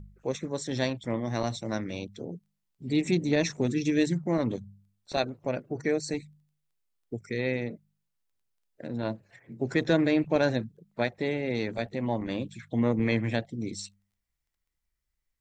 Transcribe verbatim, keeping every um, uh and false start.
depois que você já entrou no relacionamento, dividir as coisas de vez em quando, sabe? Por- Porque eu sei, porque, exato. Porque também, por exemplo, vai ter, vai ter momentos, como eu mesmo já te disse.